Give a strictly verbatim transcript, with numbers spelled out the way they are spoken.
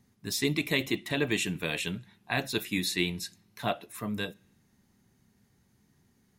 The syndicated television version adds a few scenes cut from the